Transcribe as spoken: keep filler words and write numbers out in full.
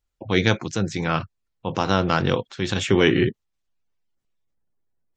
我应该不震惊啊，我把她的男友推下去喂鱼。